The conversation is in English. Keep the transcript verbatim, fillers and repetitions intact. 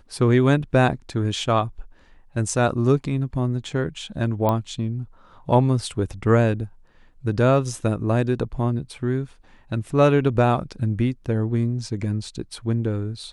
So he went back to his shop, and sat looking upon the church, and watching, almost with dread, the doves that lighted upon its roof, and fluttered about, and beat their wings against its windows.